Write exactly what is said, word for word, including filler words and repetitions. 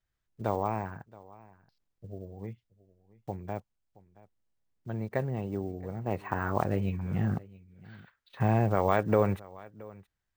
แต่ว่าโอ้โหผมแบบวันนี้ก็เหนื่อยอยู่ตั้งแต่เช้าอะไรอย่างเงี้ยใช่แบบว่าโดน